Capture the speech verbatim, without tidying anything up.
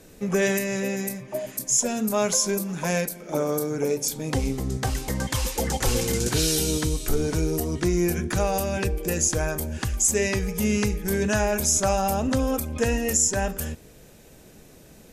De sen varsın hep öğretmenim. Pırıl pırıl bir kalp desem, sevgi, hüner, sanat desem,